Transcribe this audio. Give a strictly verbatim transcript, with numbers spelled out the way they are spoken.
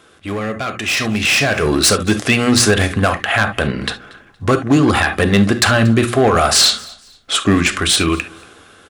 You are about to show me shadows of the things that have not happened, but will happen in the time before us, Scrooge pursued.